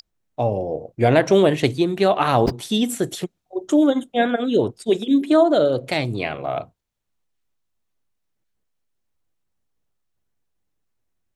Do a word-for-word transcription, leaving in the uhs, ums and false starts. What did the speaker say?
哦，原来中文是音标啊！我第一次听说中文居然能有做音标的概念了。